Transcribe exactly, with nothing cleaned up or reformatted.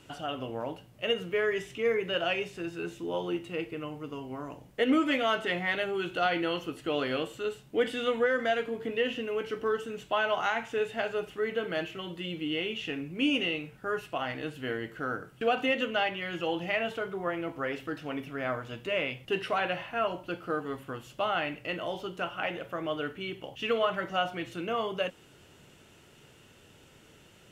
side of the world, and it's very scary that ISIS is slowly taking over the world. And moving on to Hannah, who is diagnosed with scoliosis, which is a rare medical condition in which a person's spinal axis has a three-dimensional deviation, meaning her spine is very curved. So at the age of nine years old, Hannah started wearing a brace for twenty-three hours a day to try to help the curve of her spine and also to hide it from other people. She didn't want her classmates to know that